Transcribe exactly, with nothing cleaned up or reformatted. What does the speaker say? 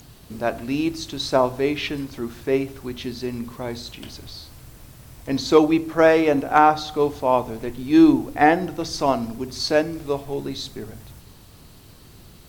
that leads to salvation through faith which is in Christ Jesus. And so we pray and ask, O Father, that you and the Son would send the Holy Spirit